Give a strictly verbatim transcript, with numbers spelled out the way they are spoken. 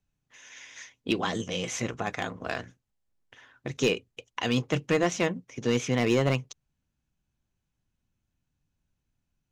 Igual debe ser bacán, weón. Porque a mi interpretación, si tuviese una vida tranquila,